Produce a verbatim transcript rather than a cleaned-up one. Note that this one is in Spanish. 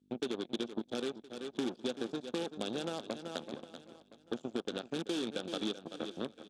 Lo que quiero escuchar es, tú, si haces esto, mañana vas a cambiar. Eso es lo que la gente le encantaría escuchar, ¿no?